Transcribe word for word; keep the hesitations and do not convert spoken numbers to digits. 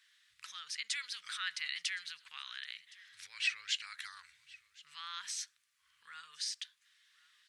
close. In terms of content, in terms of quality. Voss Roast dot com. Voss Roast.